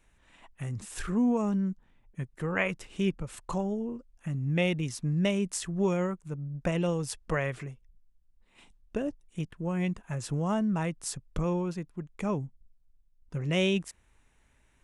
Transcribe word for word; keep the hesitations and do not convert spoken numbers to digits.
and threw on a great heap of coal and made his mates work the bellows bravely. But it went as one might suppose it would go. The legs